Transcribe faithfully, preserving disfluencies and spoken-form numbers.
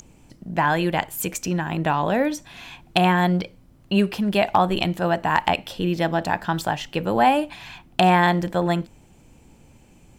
valued at sixty-nine dollars, and you can get all the info at that at katiedelblatt.com slash giveaway, and the link